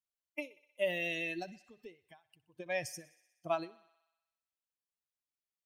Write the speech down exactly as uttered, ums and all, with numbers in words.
E eh, la discoteca, che poteva essere tra le